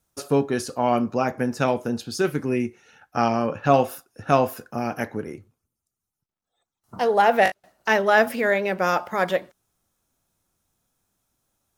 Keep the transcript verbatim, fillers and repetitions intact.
focus on Black men's health and specifically uh, health health uh, equity. I love it. I love hearing about Project